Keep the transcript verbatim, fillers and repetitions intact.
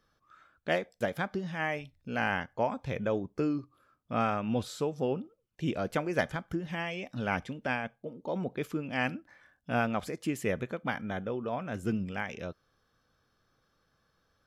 Cái giải pháp thứ hai là có thể đầu tư uh, một số vốn. Thì ở trong cái giải pháp thứ hai ấy, là chúng ta cũng có một cái phương án uh, Ngọc sẽ chia sẻ với các bạn là đâu đó là dừng lại ở